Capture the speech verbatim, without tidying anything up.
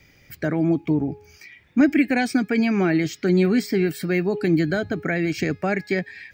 второму туру. Мы прекрасно понимали, что не выставив своего кандидата, правящая партия